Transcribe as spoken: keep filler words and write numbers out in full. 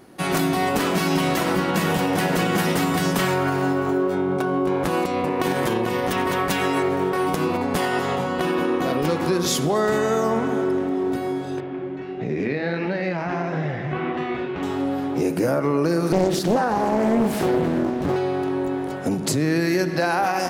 Gotta look this world in the eye. You gotta live this life until you die.